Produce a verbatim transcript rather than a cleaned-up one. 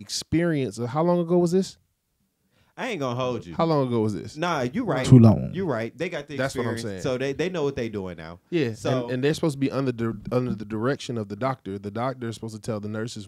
experience of how long ago was this? I ain't gonna hold you. How long ago was this? Nah, you right. Too long. You right. They got the That's experience. What I'm saying. So they, they know what they doing now. Yeah. So and, and they're supposed to be under the under the direction of the doctor. The doctor is supposed to tell the nurses